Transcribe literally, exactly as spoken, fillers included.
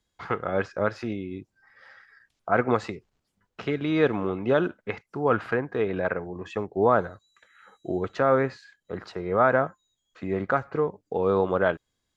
A ver, a ver si, a ver cómo sigue. ¿Qué líder mundial estuvo al frente de la Revolución Cubana? ¿Hugo Chávez, el Che Guevara, Fidel Castro o Evo Morales?